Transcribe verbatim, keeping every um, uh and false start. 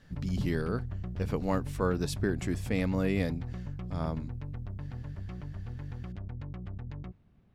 be here if it weren't for the Spirit and Truth family and um,